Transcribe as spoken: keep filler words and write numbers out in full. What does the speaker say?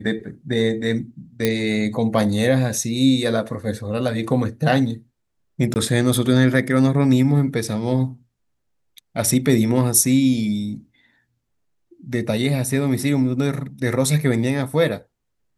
de, de, de, de compañeras así y a la profesora la vi como extraña. Entonces nosotros en el recreo nos reunimos, empezamos así, pedimos así detalles así a domicilio, un montón de, de rosas que vendían afuera.